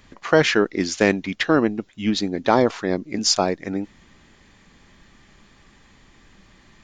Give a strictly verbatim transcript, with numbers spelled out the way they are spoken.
Pressure is then determined using a diaphragm inside an